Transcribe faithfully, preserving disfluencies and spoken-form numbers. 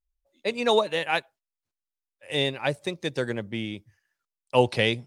And you know what? I and I think that they're going to be okay